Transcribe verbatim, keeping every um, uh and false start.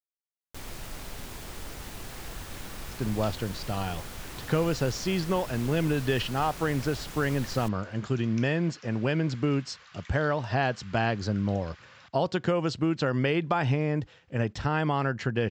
In Western style. Tecovas has seasonal and limited edition offerings this spring and summer, including men's and women's boots, apparel, hats, bags, and more. All Tecovas boots are made by hand in a time-honored tradition.